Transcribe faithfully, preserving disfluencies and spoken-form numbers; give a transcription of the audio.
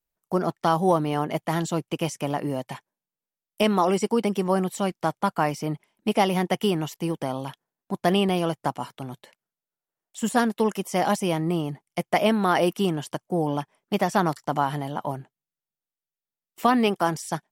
kun ottaa huomioon, että hän soitti keskellä yötä. Emma olisi kuitenkin voinut soittaa takaisin, mikäli häntä kiinnosti jutella, mutta niin ei ole tapahtunut. Susanne tulkitsee asian niin, että Emmaa ei kiinnosta kuulla, mitä sanottavaa hänellä on. Fannin kanssa